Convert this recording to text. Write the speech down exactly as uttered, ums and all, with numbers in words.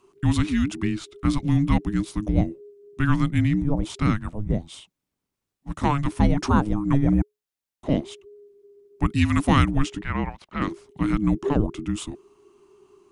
It was a huge beast as it loomed up against the glow, bigger than any mortal stag ever was. The kind of fellow traveler no one would cost. But even if I had wished to get out of its path, I had no power to do so.